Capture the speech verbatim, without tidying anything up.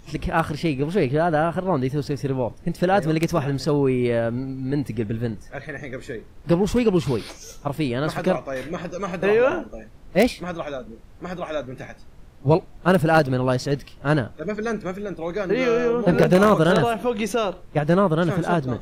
لك اخر شيء قبل شوي هذا اخر راوند يسوي سي ريبورت كنت في الادمن لقيت واحد مسوي منتقل بالفنت الحين الحين قبل شوي قبل شوي قبل شوي حرفيا انا فكرت طيب ما حد ما حد ايوه طيب ايش ما حد راح الادمن ما حد راح الادمن تحت والله انا في الادمن الله يسعدك انا ما في الانت ما في الانت روقان ايوه ايوه قاعد اناظر انا فوق يسار قاعد اناظر انا في الادمن